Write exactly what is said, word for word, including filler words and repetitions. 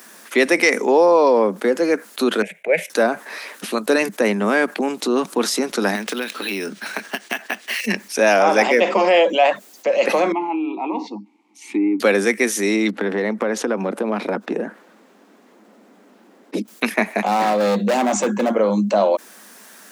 Fíjate que, oh, fíjate que tu respuesta fue un treinta y nueve punto dos por ciento, la gente lo ha escogido. o sea, ah, o sea la que... gente escoge, la, escoge más al, al oso. Sí, parece que sí, prefieren, parece, la muerte más rápida. A ver, déjame hacerte una pregunta ahora.